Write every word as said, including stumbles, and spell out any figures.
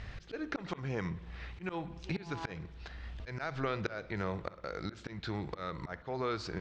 Let it come from him. You know, here's the thing, and I've learned that, you know, uh, listening to uh, my callers